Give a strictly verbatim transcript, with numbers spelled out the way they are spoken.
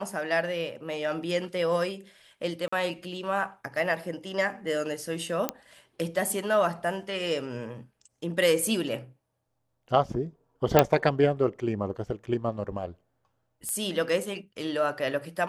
Vamos a hablar de medio ambiente hoy. El tema del clima acá en Argentina, de donde soy yo, está siendo bastante mm, impredecible. Ah, sí. O sea, está cambiando el clima, lo que es el clima normal. Sí, lo que es el- lo, que lo que estamos